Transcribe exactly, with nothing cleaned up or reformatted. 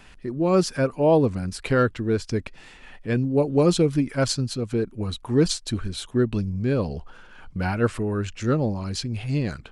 It was, at all events, characteristic, and what was of the essence of it was grist to his scribbling mill, matter for his journalizing hand.